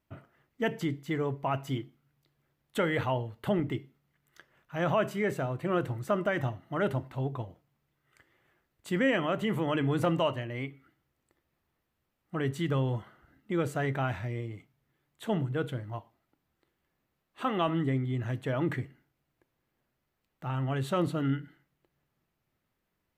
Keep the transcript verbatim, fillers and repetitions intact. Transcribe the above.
一節至到八節，最後通牒。喺開始嘅時候，聽我哋同心低頭，我哋同禱告。慈悲人我嘅天父，我哋滿心多謝你。我哋知道呢個世界係充滿咗罪惡，黑暗仍然係掌權，但係我哋相信